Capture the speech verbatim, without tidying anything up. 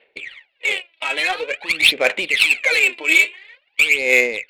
allenato per quindici partite circa l'Empoli, e